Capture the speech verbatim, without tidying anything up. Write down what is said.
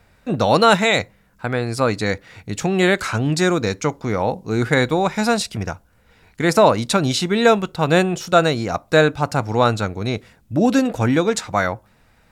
너나 해 하면서 이제 총리를 강제로 내쫓고요. 의회도 해산시킵니다. 그래서 이천이십일 년부터는 수단의 이 압델 파타 부르한 장군이 모든 권력을 잡아요.